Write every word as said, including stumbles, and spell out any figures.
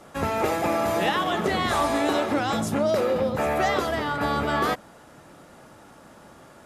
I went down through the crossroads, fell down on my